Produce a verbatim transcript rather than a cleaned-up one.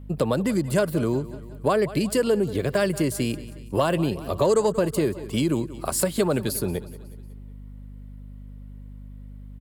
కొంతమంది విద్యార్థులు వాళ్ళ టీచర్లను ఎగతాళి చేసి, వారిని అగౌరవపరిచే తీరు అసహ్యమనిపిస్తుంది.